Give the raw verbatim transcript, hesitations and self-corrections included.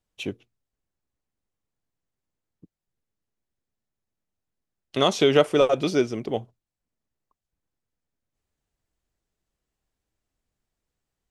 Tipo, nossa, eu já fui lá duas vezes, é muito bom.